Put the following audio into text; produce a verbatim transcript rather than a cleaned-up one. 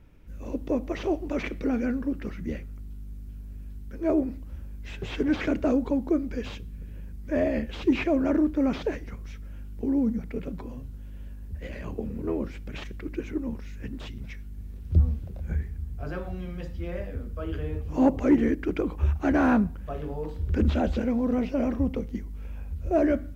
O, pasou máis que plagan rutos bien. Venga un, se descartau couco en pes, me si xa unha ruto lasteiros, boluño, todo co, e un unors, perché tutto è unors, en cince. Has un mestier, paire? Oh, paire, tutto co, anan, pensats eran un ras de la ruto, chiu.